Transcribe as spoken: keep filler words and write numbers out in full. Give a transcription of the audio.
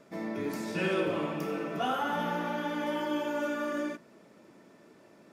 It's still on the line.